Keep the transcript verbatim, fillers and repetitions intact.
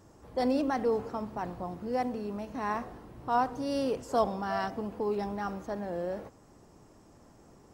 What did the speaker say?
ตอนนี้มาดูความฝันของเพื่อนดีไหมคะเพราะที่ส่งมาคุณครูยังนำเสนอ